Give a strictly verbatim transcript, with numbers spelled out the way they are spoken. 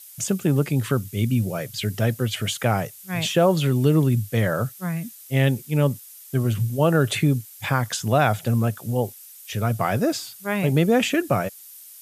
simply looking for baby wipes or diapers for Sky. Right. The shelves are literally bare. Right. And, you know, there was one or two packs left. And I'm like, well, should I buy this? Right. Like maybe I should buy it.